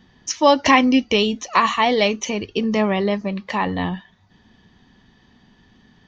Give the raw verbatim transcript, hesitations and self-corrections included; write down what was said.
These four candidates are highlighted in the relevant color.